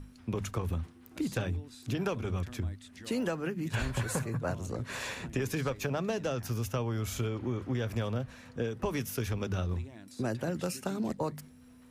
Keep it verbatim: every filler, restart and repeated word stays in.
Boczkowa. Witaj. Dzień dobry, babciu. Dzień dobry, witam wszystkich bardzo. Ty jesteś, babcia, na medal, co zostało już u- ujawnione. E, powiedz coś o medalu. Medal dostałam od